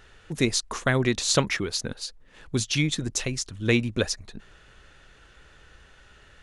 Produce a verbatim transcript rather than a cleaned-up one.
This crowded sumptuousness was due to the taste of Lady Blessington.